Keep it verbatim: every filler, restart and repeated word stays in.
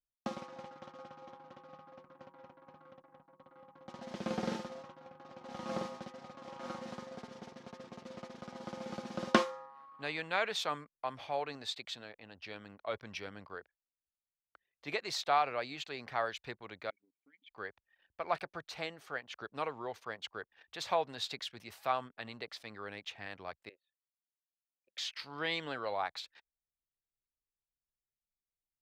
Now you'll notice I'm I'm holding the sticks in a in a German open German grip. To get this started, I usually encourage people to go to a French grip, but like a pretend French grip, not a real French grip, just holding the sticks with your thumb and index finger in each hand like this. Extremely relaxed.